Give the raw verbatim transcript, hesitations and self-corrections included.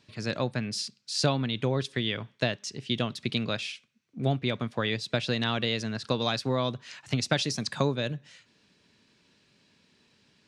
because it opens so many doors for you that if you don't speak English, won't be open for you, especially nowadays in this globalized world. I think especially since COVID.